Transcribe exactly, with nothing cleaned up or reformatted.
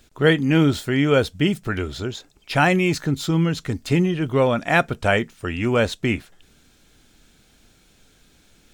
Great news for U S beef producers. Chinese consumers continue to grow an appetite for U S beef.